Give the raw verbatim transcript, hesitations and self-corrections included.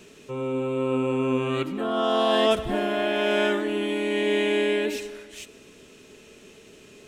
should not perish.